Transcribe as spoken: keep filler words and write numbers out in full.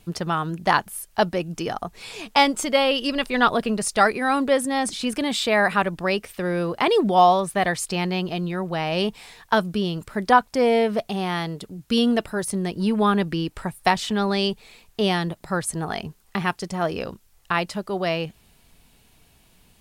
to mom, that's a big deal. And today, even if you're not looking to start your own business, she's going to share how to break through any walls that are standing in your way of being productive and being the person that you want to be professionally and personally. I have to tell you, I took away